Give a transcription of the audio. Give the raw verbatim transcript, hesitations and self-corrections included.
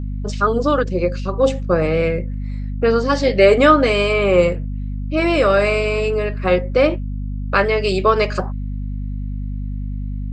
장소를 되게 가고 싶어 해. 그래서 사실 내년에 해외여행을 갈 때 만약에 이번에 갔